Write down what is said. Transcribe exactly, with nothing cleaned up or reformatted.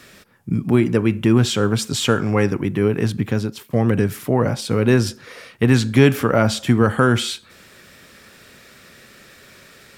we that we do a service the certain way that we do it is because it's formative for us. So it is it is good for us to rehearse